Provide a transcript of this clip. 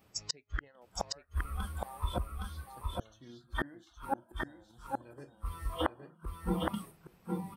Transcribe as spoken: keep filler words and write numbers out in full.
take piano apart, take piano apart, two, two, two, two,